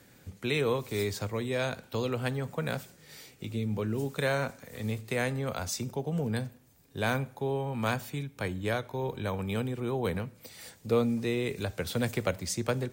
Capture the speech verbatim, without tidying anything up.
empleo que desarrolla todos los años CONAF y que involucra en este año a cinco comunas, Lanco, Mafil, Paillaco, La Unión y Río Bueno, donde las personas que participan del